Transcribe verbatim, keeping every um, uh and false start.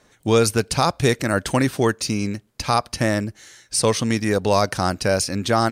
was the top pick in our twenty fourteen top ten social media blog contest. And John,